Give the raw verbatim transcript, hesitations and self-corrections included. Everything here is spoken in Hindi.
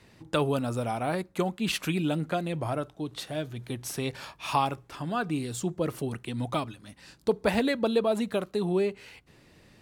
हुआ नजर आ रहा है, क्योंकि श्रीलंका ने भारत को छह विकेट से हार थमा दी है सुपर फोर के मुकाबले में। तो पहले बल्लेबाजी करते हुए